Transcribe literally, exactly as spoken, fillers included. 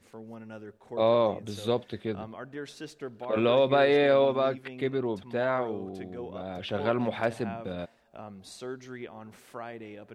for one another corporately. اه And so بالظبط كده. um, our dear sister اللي Barbara هو بقى here is ايه، going to هو be بقى leaving كبر وبتاع tomorrow to go up وبقى to شغال Portland to محاسب have um, surgery on Friday up